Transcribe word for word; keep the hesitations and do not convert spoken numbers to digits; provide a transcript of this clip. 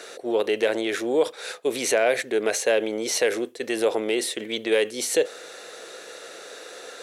Au cours des derniers jours, au visage de Mahsa Amini s'ajoute désormais celui de Hadis.